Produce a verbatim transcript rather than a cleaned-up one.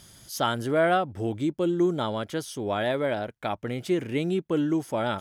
सांजवेळा भोगी पल्लू नांवाच्या सुवाळ्या वेळार कापणेचीं रेंगी पल्लू फळां